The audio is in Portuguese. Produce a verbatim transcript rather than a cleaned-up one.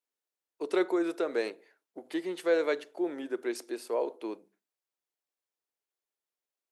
Outra coisa também, o que que a gente vai levar de comida para esse pessoal todo?